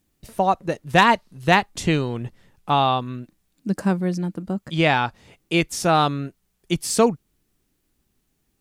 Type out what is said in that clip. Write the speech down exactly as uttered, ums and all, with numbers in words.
thought that that, that tune... Um, the cover is not the book? Yeah. It's um, it's so